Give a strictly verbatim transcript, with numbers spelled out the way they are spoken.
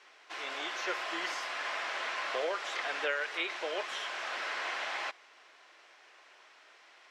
in each of these boards, and there are eight boards.